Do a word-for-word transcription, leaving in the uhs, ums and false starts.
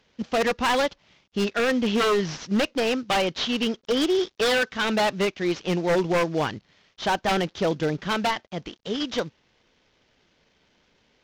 fighter pilot. He earned his nickname by achieving eighty air combat victories in World War One. Shot down and killed during combat at the age of